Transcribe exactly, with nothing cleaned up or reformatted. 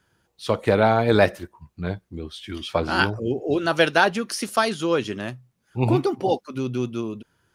só que era elétrico, né? Meus tios faziam. Ah, o, o, na verdade, o que se faz hoje, né? Uhum. Conta um pouco do, do, do,